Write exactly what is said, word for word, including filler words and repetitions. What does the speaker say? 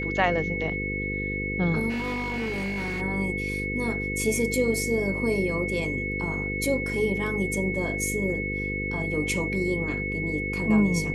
不在了，现在。嗯。哦，原来那其实就是会有点呃，就可以让你真的是呃有求必应啊，给你看到你想